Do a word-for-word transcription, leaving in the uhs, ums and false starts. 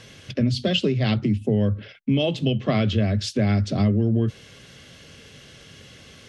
and especially happy for multiple projects that uh, we're working